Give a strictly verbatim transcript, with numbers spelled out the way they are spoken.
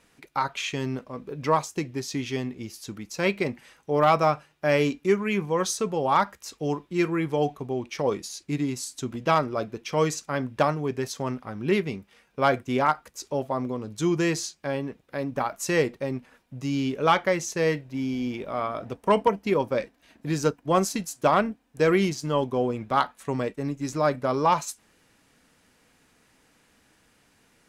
action, a drastic decision is to be taken, or rather a irreversible act or irrevocable choice. It is to be done, like the choice, I'm done with this one, I'm leaving, like the act of I'm gonna do this and and that's it. And the like I said, the uh, the property of it, it is that once it's done, there is no going back from it, and it is like the last